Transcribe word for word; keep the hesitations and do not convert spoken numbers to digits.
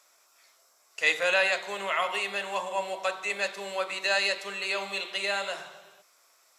كيف لا يكون عظيما وهو مقدمة وبداية ليوم القيامة؟